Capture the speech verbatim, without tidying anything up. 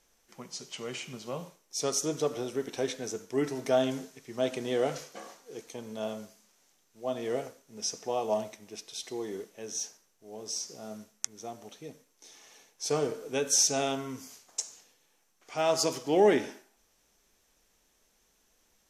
point situation as well. So it's lived up to his reputation as a brutal game. If you make an error, it can um, one error in the supply line can just destroy you, as was um, exampled here. So that's um, Paths of Glory.